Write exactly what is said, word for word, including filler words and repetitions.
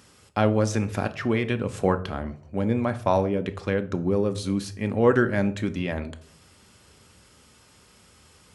I was infatuated aforetime, when in my folly I declared the will of Zeus in order end to the end.